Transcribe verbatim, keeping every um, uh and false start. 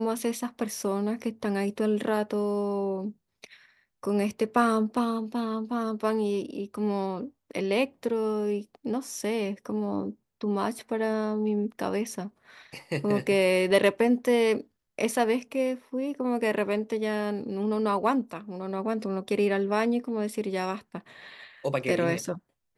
cómo hace esas personas que están ahí todo el rato con este pam, pam, pam, pam, pam y, y como electro y no sé, es como too much para mi cabeza. Como que de repente, esa vez que fui, como que de repente ya uno no aguanta, uno no aguanta, uno quiere ir al baño y como decir ya basta. O para que Pero orine. eso.